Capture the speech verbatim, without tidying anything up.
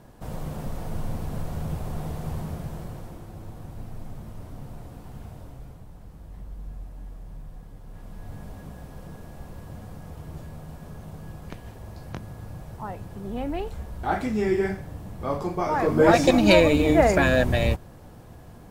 Right, can you hear me? I can hear you. Welcome back right, to I can hear you, Fairman.